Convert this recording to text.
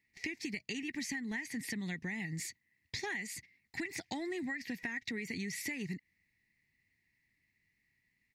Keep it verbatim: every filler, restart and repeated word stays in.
fifty to eighty percent less than similar brands. Plus, Quince only works with factories that use safe and